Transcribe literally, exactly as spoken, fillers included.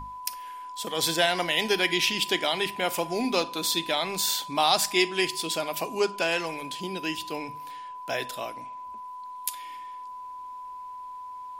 sodass es einen am Ende der Geschichte gar nicht mehr verwundert, dass sie ganz maßgeblich zu seiner Verurteilung und Hinrichtung beitragen.